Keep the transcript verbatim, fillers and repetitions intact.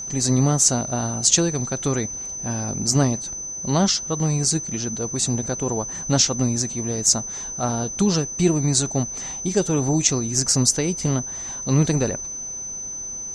или заниматься а, с человеком, который а, знает наш родной язык, или же, допустим, для которого наш родной язык является а, тоже первым языком, и который выучил язык самостоятельно, ну и так далее.